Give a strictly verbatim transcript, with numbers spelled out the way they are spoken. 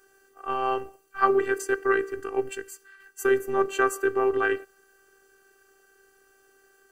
um, how we have separated the objects. So it's not just about like